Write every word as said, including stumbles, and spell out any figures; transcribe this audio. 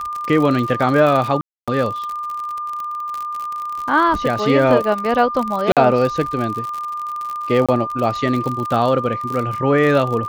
Que bueno, intercambiabas autos modeados. Ah, se, se podía hacía... intercambiar autos modeados. Claro, exactamente. Que bueno, lo hacían en computadora, por ejemplo, las ruedas o los